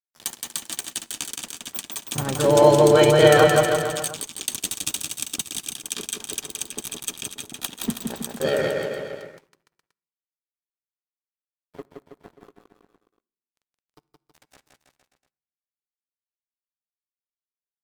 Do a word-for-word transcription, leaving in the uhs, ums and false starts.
I go all the way down. There.